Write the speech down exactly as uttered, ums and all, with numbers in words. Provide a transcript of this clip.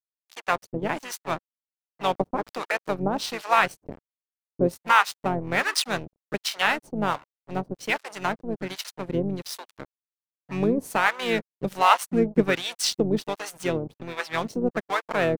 какие-то обстоятельства, но по факту это в нашей власти. То есть наш тайм-менеджмент подчиняется нам. У нас у всех одинаковое количество времени в сутках. Мы сами властны говорить, что мы что-то сделаем, что мы возьмемся за такой проект,